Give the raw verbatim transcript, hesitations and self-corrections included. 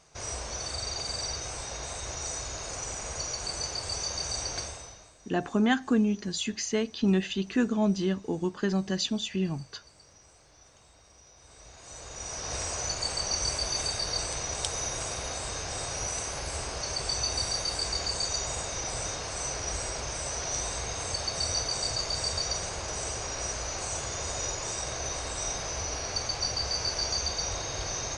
La première connut un succès qui ne fit que grandir aux représentations suivantes.